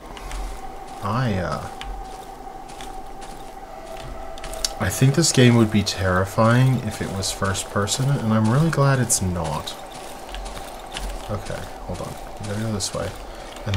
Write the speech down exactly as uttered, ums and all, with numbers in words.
I, uh... I think this game would be terrifying if it was first person, and I'm really glad it's not. Okay, hold on. We gotta go this way.